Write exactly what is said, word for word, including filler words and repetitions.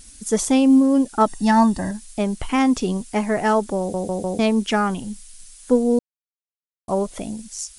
The same moon up yonder, and panting at her elbow, named Johnny, fool all things.